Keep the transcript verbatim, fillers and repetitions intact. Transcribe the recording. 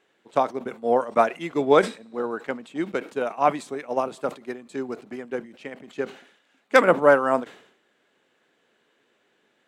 We'll talk a little bit more about Eaglewood and where we're coming to you, but uh, obviously a lot of stuff to get into with the B M W Championship coming up right around the